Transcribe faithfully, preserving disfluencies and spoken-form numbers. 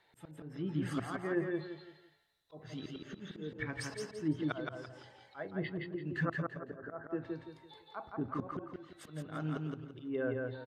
Fantasie die Frage, ob sie Füße tatsächlich als eigenständigen Körper betrachtet, abgekoppelt von den anderen eher